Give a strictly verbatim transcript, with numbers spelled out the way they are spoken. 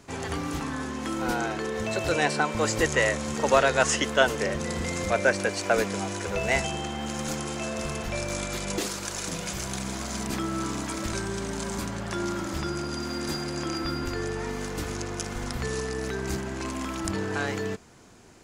はい、ちょっとね散歩してて小腹が空いたんで私たち食べてますけどね。はい。